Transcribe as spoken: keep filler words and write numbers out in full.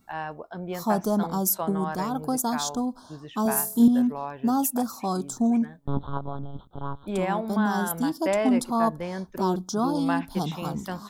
خادم از او درگذشت و از این نزد خاتون به نزدیک تونتاب در جایی پنهان رفت.